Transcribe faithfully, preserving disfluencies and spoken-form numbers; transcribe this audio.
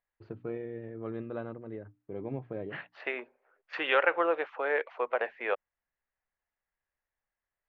se fue volviendo a la normalidad. Pero ¿cómo fue allá? Sí, sí, yo recuerdo que fue, fue parecido.